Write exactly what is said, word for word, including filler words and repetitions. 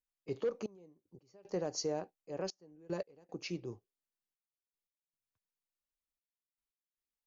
Etorkinen gizarteratzea errazten duela erakutsi du.